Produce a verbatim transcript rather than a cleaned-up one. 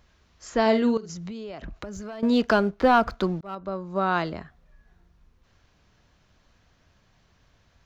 салют сбер позвони контакту баба валя